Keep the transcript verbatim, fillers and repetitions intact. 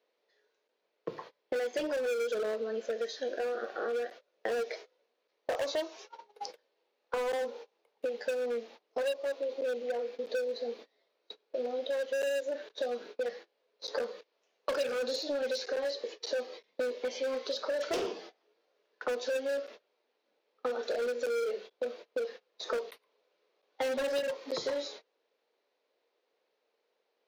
And I think I'm gonna lose a lot of money for this. Like, uh, I'm like, but also, I'll be incurring other properties, maybe I'll do some montages. So yeah, let's go. Okay, now this is my disguise. So if you want this correctly, I'll tell you at the end of the video. So yeah, let's go. And by the way, this is